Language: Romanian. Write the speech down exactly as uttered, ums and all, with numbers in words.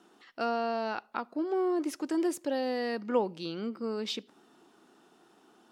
Uh, acum, discutând despre blogging uh, și